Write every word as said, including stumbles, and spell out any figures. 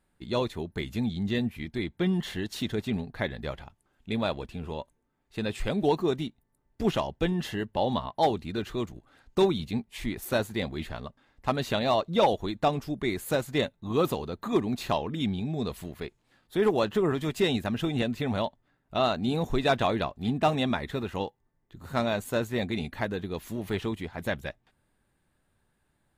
要求北京银监局对奔驰汽车金融开展调查。另外，我听说现在全国各地不少奔驰、宝马、奥迪的车主都已经去 四 S 店维权了，他们想要要回当初被 四 S 店讹走的各种巧立名目的服务费。所以说我这个时候就建议咱们收音前的听众朋友啊，您回家找一找，您当年买车的时候，这个看看 四 S 店给你开的这个服务费收据还在不在。